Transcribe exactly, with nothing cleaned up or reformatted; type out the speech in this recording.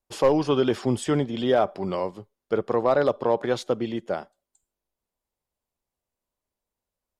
Fa uso delle funzioni di Lyapunov per provare la propria stabilità.